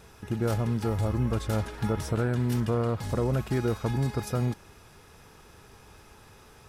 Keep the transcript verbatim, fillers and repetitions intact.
کې بیا هم زه هارون بچا در سره یم په خپرونه کې د خبرونو ترڅنګ